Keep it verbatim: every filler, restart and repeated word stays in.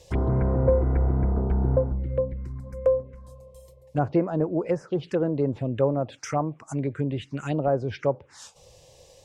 Nachdem eine U S-Richterin den von Donald Trump angekündigten Einreisestopp